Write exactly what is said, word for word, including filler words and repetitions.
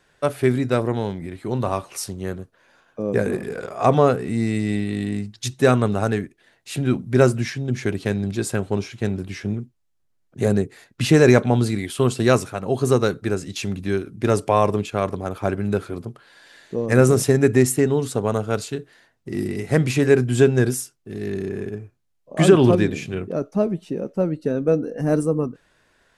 da fevri davranmamam gerekiyor. Onda haklısın yani. Evet, Yani evet. e, ama e, ciddi anlamda hani şimdi biraz düşündüm şöyle kendimce, sen konuşurken de düşündüm. Yani bir şeyler yapmamız gerekiyor. Sonuçta yazık, hani o kıza da biraz içim gidiyor. Biraz bağırdım çağırdım, hani kalbini de kırdım. En Doğru, azından doğru. senin de desteğin olursa bana karşı e, hem bir şeyleri düzenleriz. E, güzel Abi olur diye tabii düşünüyorum. ya tabii ki ya tabii ki yani ben her zaman